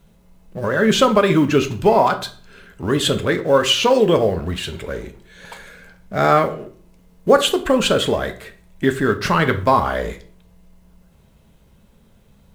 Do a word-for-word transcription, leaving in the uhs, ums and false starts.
Or are you somebody who just bought recently or sold a home recently? Uh, what's the process like if you're trying to buy